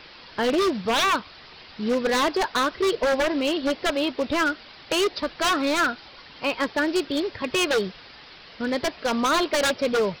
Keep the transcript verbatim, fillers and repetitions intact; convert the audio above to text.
अड़े वाह, युवराज आखिरी ओवर में एक बे पुठियां टे छक्का हया ऐं असांजी टीम खटे वई। हुन त कमाल करे छॾियो।